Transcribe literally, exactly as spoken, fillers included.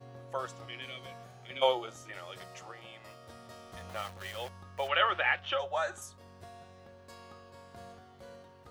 first minute of it. I know it was, you know, like a dream and not real. But whatever that show was,